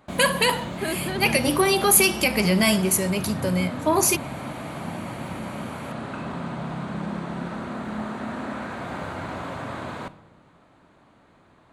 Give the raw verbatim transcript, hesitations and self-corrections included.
なんかニコニコ接客じゃないんですよね、きっとね。本心。